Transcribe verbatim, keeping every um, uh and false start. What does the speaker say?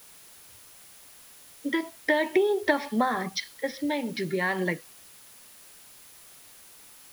The thirteenth of March is meant to be unlucky.